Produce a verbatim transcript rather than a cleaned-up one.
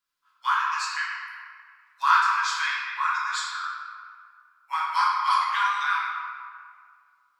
Why did this happen? Why did this fail? Why did this occur? Why, why, why would God allow it?